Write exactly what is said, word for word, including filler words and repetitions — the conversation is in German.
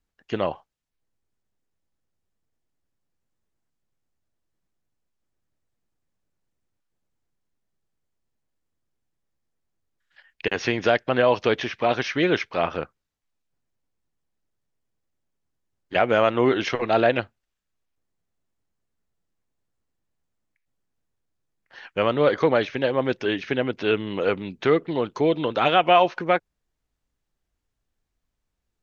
Genau. Deswegen sagt man ja auch, deutsche Sprache, schwere Sprache. Ja, wenn man nur schon alleine, wenn man nur, guck mal, ich bin ja immer mit, ich bin ja mit ähm, ähm, Türken und Kurden und Araber aufgewachsen.